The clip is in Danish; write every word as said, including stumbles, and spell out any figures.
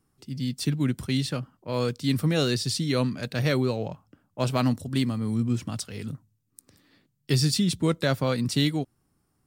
i de tilbudte priser, og de informerede S S I om, at der herudover også var nogle problemer med udbudsmaterialet. S S I spurgte derfor Intego,